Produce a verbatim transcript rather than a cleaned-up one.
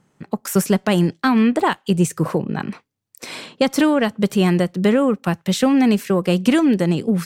också släppa in andra i diskussionen. Jag tror att beteendet beror på att personen i fråga i grunden är